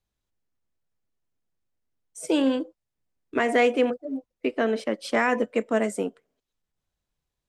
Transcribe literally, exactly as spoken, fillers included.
Sim, mas aí tem muita gente ficando chateada, porque, por exemplo,